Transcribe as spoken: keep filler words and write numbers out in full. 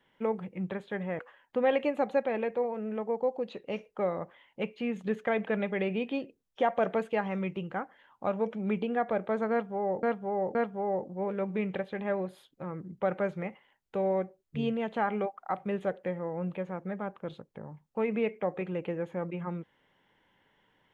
लोग इंटरेस्टेड है तुम्हें, लेकिन सबसे पहले तो उन लोगों को कुछ एक एक चीज डिस्क्राइब करनी पड़ेगी कि क्या पर्पस क्या है मीटिंग का, और वो मीटिंग का पर्पस अगर वो अगर वो अगर वो वो लोग भी इंटरेस्टेड है उस पर्पस में, तो हम्म, तीन या चार लोग आप मिल सकते हो, उनके साथ में बात कर सकते हो, कोई भी एक टॉपिक लेके, जैसे अभी हम